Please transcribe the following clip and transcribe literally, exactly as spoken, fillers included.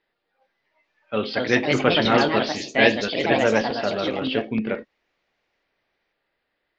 El secret professional persisteix després d'haver cessat la relació contractual.